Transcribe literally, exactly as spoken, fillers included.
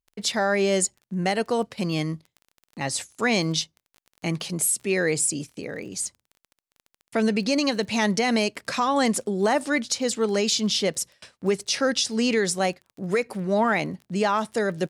Acharya's medical opinion as fringe and conspiracy theories. From the beginning of the pandemic, Collins leveraged his relationships with church leaders like Rick Warren, the author of the